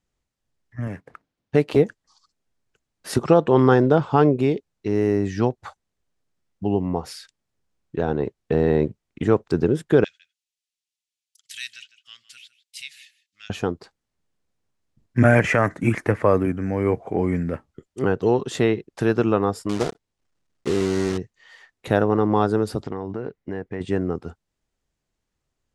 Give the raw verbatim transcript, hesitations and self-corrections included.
Evet. Peki Silk Road Online'da hangi e, job bulunmaz? Yani e, job dediğimiz görev. Trader, Hunter, Thief, Merchant. Merchant ilk defa duydum, o yok oyunda. Evet, o şey Trader'ların aslında e, kervana malzeme satın aldığı N P C'nin adı.